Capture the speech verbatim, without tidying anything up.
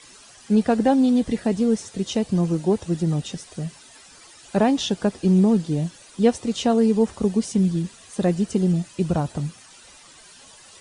Никогда мне не приходилось встречать Новый год в одиночестве. Раньше, как и многие, я встречала его в кругу семьи, с родителями и братом.